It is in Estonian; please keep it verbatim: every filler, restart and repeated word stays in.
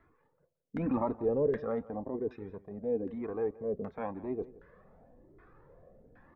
Ingleharti ja Norrise väitel on progressiivsete ideede kiire levik möödunud sajandi teises